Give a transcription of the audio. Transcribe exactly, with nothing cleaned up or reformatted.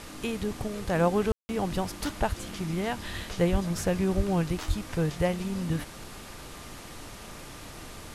et de contes. Alors aujourd'hui, ambiance toute particulière. D'ailleurs, nous saluerons l'équipe d'Aline de